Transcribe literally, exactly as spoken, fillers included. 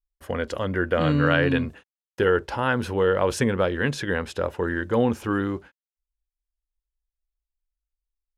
when it's underdone, mm. right? And there are times where I was thinking about your Instagram stuff where you're going through